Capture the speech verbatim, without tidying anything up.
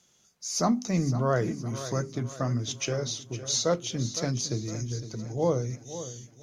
Something bright reflected from his chest with such intensity that the boy